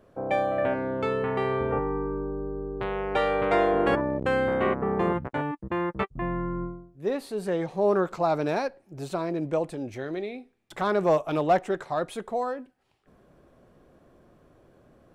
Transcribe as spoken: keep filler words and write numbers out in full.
This is a Hohner clavinet, designed and built in Germany. It's kind of a, an electric harpsichord.